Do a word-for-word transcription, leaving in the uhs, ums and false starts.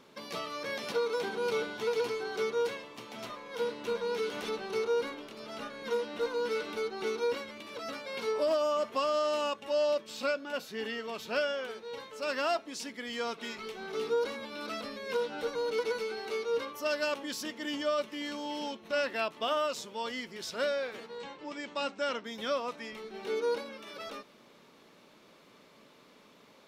Όπα, απόψε με συρρήγωσε, τσαγάπη κρυώτη. Τσαγάπη κρυώτη, ούτε αγαπάς βοήθησε, μου δει πατέρ μηνιώτη.